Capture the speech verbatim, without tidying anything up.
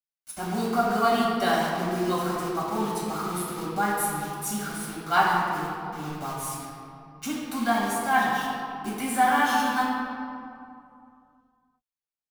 С тобою, как говорить-то, Гумилев хотел попомнить и похрустывал пальцами, тихо, с лукавинкой улыбался. Чуть туда не скажешь, и ты заразжена